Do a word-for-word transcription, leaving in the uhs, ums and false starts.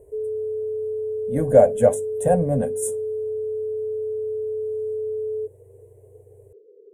You've got just ten minutes.